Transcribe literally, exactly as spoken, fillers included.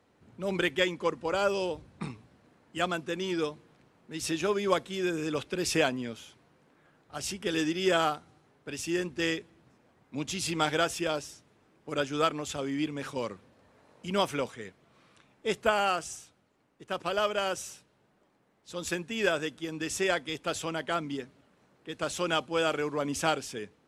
nombre que ha incorporado y ha mantenido. Me dice, yo vivo aquí desde los trece años. Así que le diría, presidente, muchísimas gracias por ayudarnos a vivir mejor. Y no afloje. Estas, estas palabras son sentidas de quien desea que esta zona cambie, que esta zona pueda reurbanizarse.